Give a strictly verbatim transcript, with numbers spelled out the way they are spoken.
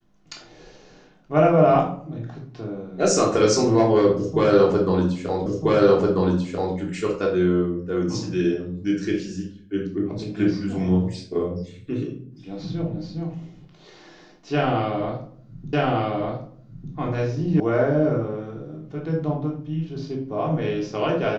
Voilà, voilà. Bah, écoute, euh, Ah, c'est intéressant de voir euh, pourquoi, en fait, dans les différentes, pourquoi, en fait, dans les différentes cultures, tu as des, euh, t'as aussi des, des traits physiques qui, plaît- ah, qui mais te bien plaisent plus sûr, ou moins. Je sais pas. bien sûr, bien sûr. Tiens, euh, tiens, euh, en Asie, ouais, euh, peut-être dans d'autres pays, je sais pas, mais c'est vrai qu'il y a